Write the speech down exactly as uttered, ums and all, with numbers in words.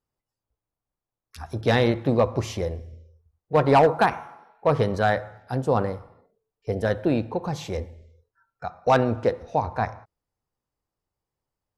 啊，伊今日对我不善，我了解，我现在安怎呢？现在对伊搁较善，甲冤结化解。